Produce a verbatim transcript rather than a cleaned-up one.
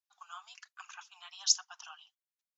econòmic amb refineries de petroli.